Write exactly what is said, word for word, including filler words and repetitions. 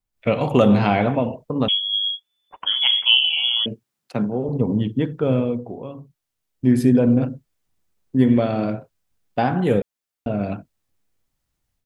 Rồi Auckland hài lắm không? Tức là thành phố nhộn nhịp nhất ờ, của New Zealand đó. Nhưng mà tám giờ